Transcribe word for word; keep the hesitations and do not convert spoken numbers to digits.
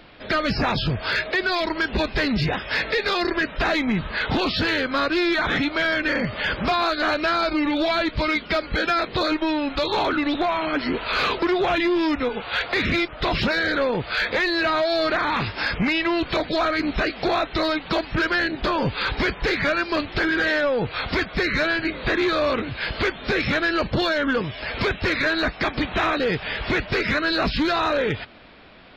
Cabezazo, enorme potencia, enorme timing. José María Jiménez va a ganar Uruguay por el campeonato del mundo. Gol uruguayo, Uruguay uno, Egipto cero. En la hora, minuto cuarenta y cuatro del complemento. Festejan en Montevideo, festejan en el interior, festejan en los pueblos, festejan en las capitales, festejan en las ciudades.